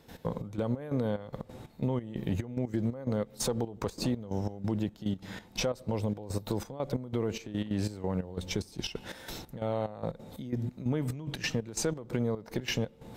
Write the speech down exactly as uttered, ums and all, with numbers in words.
Для мене, ну і йому від мене, це було постійно, в будь-який час можна було зателефонувати, ми, до речі, і зізвонювалися частіше. І ми внутрішньо для себе прийняли таке рішення,